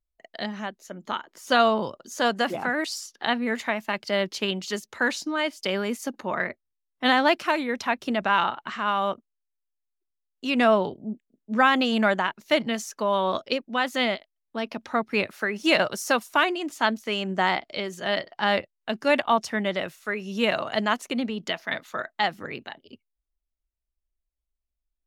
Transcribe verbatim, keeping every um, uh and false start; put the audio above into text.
I had some thoughts. So, so the yeah. first of your trifecta of change is personalized daily support. And I like how you're talking about how, you know, running or that fitness goal, it wasn't like appropriate for you. So finding something that is a, a, a good alternative for you, and that's going to be different for everybody.